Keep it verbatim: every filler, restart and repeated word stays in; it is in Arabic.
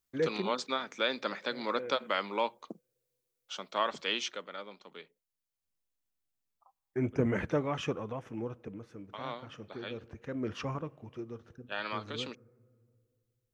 في لكن الموازنة هتلاقي انت محتاج آه، مرتب عملاق عشان تعرف تعيش كبني ادم طبيعي. انت محتاج عشر اضعاف المرتب مثلا بتاعك اه عشان ده تقدر حقيقي. تكمل شهرك وتقدر تكمل يعني ما كانش مش